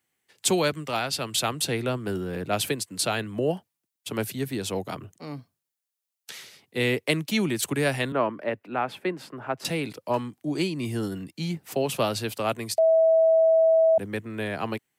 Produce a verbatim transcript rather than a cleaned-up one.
To af dem drejer sig om samtaler med øh, Lars Finstens egen mor, som er fireogfirs år gammel. Mm. Øh, angiveligt skulle det her handle om, at Lars Findsen har talt om uenigheden i Forsvarets efterretnings med den øh, amerikanske